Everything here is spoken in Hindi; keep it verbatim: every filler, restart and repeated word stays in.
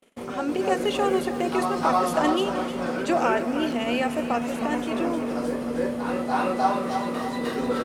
हम भी कैसे श्योर हो सकते हैं कि उसमें पाकिस्तानी जो आर्मी है या फिर पाकिस्तान की जो